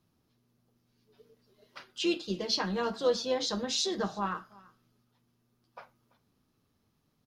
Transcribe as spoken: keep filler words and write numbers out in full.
具体的想要做些什么事的话，